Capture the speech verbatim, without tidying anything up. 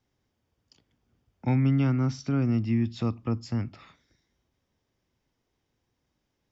у меня настрой на девятьсот процентов